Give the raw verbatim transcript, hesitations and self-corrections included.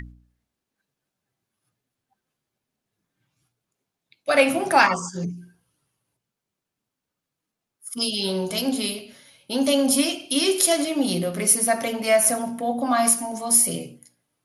Porém com classe. Sim, entendi. Entendi e te admiro. Eu preciso aprender a ser um pouco mais como você.